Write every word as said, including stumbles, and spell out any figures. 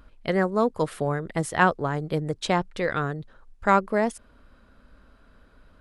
in a local form as outlined in the chapter on progress